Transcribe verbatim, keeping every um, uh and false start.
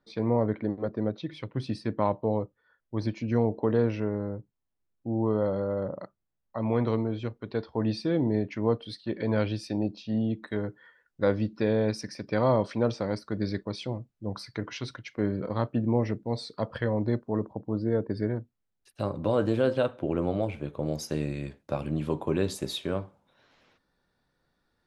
essentiellement avec les mathématiques, surtout si c'est par rapport euh, aux étudiants au collège euh, ou euh, à moindre mesure peut-être au lycée, mais tu vois, tout ce qui est énergie cinétique, euh, la vitesse, et cetera, au final, ça reste que des équations, hein. Donc c'est quelque chose que tu peux rapidement, je pense, appréhender pour le proposer à tes élèves. C'est un- Bon, déjà là, pour le moment, je vais commencer par le niveau collège, c'est sûr.